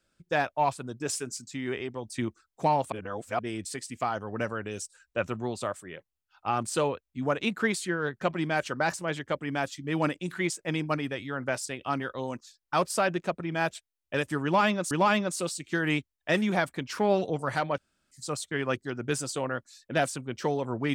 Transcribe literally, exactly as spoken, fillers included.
that off in the distance until you're able to qualify it or without age sixty-five or whatever it is that the rules are for you. Um, so you want to increase your company match or maximize your company match. You may want to increase any money that you're investing on your own outside the company match. And if you're relying on relying on Social Security and you have control over how much Social Security, like you're the business owner and have some control over wage